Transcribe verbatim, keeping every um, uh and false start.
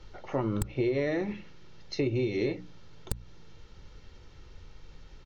from here to here